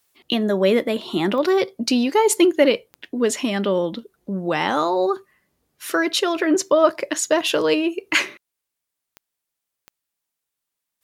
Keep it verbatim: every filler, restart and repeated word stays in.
in the way that they handled it. Do you guys think that it was handled well for a children's book, especially?